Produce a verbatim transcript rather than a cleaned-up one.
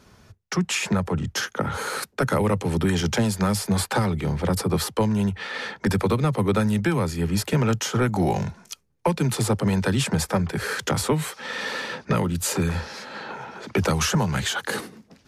Czuć na policzkach. Taka aura powoduje, że część z nas nostalgią wraca do wspomnień, gdy podobna pogoda nie była zjawiskiem, lecz regułą. O tym, co zapamiętaliśmy z tamtych czasów, na ulicy pytał Szymon Majchrzak.